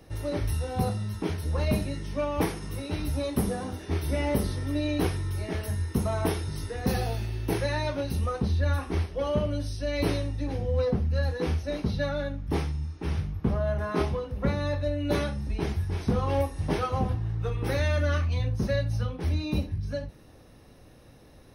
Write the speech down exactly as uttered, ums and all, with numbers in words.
With the way you draw me and you catch me in my stare. There is much I wanna say and do with good intention, but I would rather not be told. No, the man I intend to be is the